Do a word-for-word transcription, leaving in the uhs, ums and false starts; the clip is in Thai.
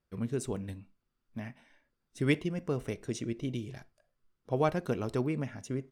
เดี๋ยวมันคือส่วนหนึ่งนะชีวิตที่ไม่เพอร์เฟกต์คือชีวิตที่ดีแหละเพราะว่าถ้าเกิดเราจะวิ่งไปหาชีวิต